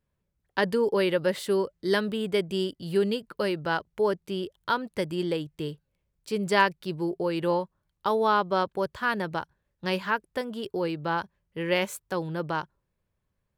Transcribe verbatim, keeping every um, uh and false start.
ꯑꯗꯨ ꯑꯣꯏꯔꯕꯁꯨ ꯂꯝꯕꯤꯗꯗꯤ ꯌꯨꯅꯤꯛ ꯑꯣꯏꯕ ꯄꯣꯠꯇꯤ ꯑꯝꯇꯗꯤ ꯂꯩꯇꯦ, ꯆꯤꯟꯖꯥꯛꯀꯤꯕꯨ ꯑꯣꯏꯔꯣ ꯑꯋꯥꯕ ꯄꯣꯊꯥꯅꯕ ꯉꯥꯏꯍꯥꯛꯇꯪꯒꯤ ꯑꯣꯏꯕ ꯔꯦꯁꯠ ꯇꯧꯅꯕ꯫